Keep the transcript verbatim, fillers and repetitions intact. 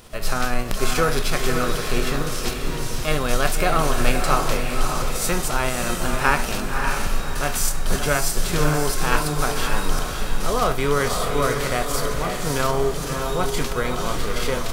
At a time, be sure to check your notifications. Anyway, let's get on with the main topic. Since I am unpacking, let's address the two most asked questions. A lot of viewers who are cadets want to know what to bring onto a ship.